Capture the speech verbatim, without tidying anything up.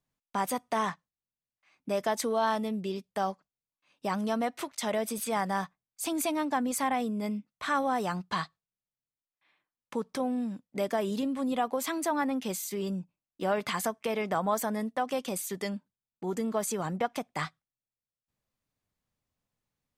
맞았다. 내가 좋아하는 밀떡, 양념에 푹 절여지지 않아 생생한 감이 살아있는 파와 양파. 보통 내가 일 인분이라고 상정하는 개수인 열다섯 개를 넘어서는 떡의 개수 등 모든 것이 완벽했다.